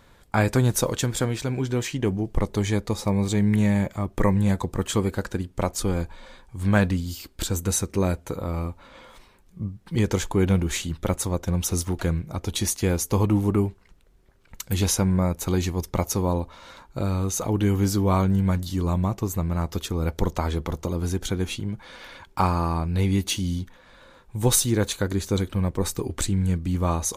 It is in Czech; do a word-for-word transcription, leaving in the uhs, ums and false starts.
A je to něco, o čem přemýšlím už delší dobu, protože to samozřejmě pro mě jako pro člověka, který pracuje v médiích přes deset let, je trošku jednodušší pracovat jenom se zvukem. A to čistě z toho důvodu, že jsem celý život pracoval s audiovizuálníma dílama, to znamená točil reportáže pro televizi především, a největší vosíračka, když to řeknu naprosto upřímně, bývá s